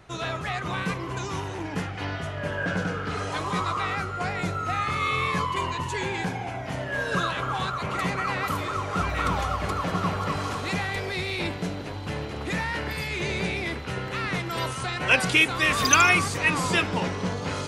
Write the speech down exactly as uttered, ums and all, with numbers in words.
Let's keep this nice and simple.